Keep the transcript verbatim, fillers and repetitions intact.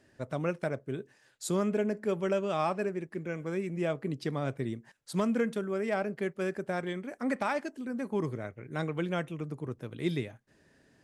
தமிழர் தரப்பில் சுமந்திரனுக்கு எவ்வளவு ஆதரவு இருக்கின்ற என்பதை இந்தியாவுக்கு நிச்சயமாக தெரியும். சுமந்திரன் சொல்வதை யாரும் கேட்பதற்கு தயாரில்லை என்று அங்கே தாயகத்திலிருந்தே கூறுகிறார்கள். நாங்கள் வெளிநாட்டிலிருந்து கூறுத்தவில்லை இல்லையா?